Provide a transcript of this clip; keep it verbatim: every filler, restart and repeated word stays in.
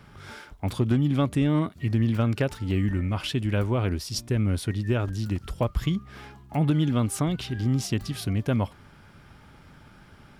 Entre deux mille vingt et un et deux mille vingt-quatre, il y a eu le marché du lavoir et le système solidaire dit des trois prix. En deux mille vingt-cinq, l'initiative se métamorphose.